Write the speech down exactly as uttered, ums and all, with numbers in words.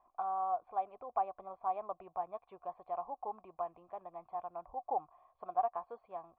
Uh, selain itu, upaya penyelesaian lebih banyak juga secara hukum dibandingkan dengan cara non-hukum. Sementara kasus yang